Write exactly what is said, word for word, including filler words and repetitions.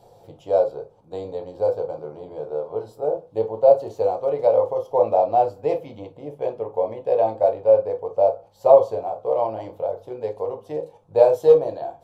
oficiază de indemnizația pentru limite de vârstă, deputații senatorii care au fost condamnați definitiv pentru comiterea în calitate de deputat sau senator a unei infracțiuni de corupție. De asemenea,